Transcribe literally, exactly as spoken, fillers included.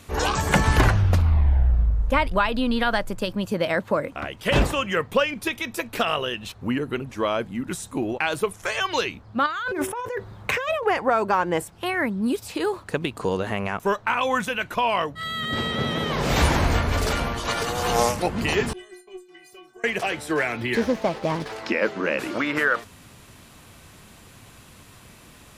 Dad, why do you need all that to take me to the airport? I canceled your plane ticket to college. We are gonna drive you to school as a family. Mom, your father kind of went rogue on this. Aaron, you too? Could be cool to hang out for hours in a car. Well, kids, there's supposed to be some great hikes around here. Just a sec, Dad. Get ready. We hear a